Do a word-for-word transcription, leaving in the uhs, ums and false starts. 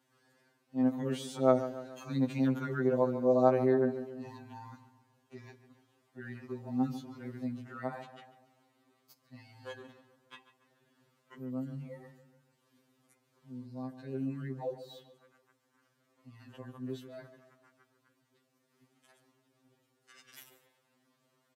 And of course, uh, clean the cam cover, get all the oil out of here, and uh, get it ready to go on so that everything's dry. And we're running here. We locked it in three bolts and torque them this way.